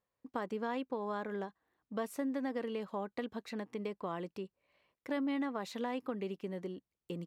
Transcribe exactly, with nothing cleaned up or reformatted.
പതിവായി പോവാറുള്ള ബസന്ത് നഗറിലെ hotel ഭക്ഷണത്തിൻറെ quality ക്രമേണ വഷളായിക്കൊണ്ടിരിക്കുന്നതിൽ എനിക്ക്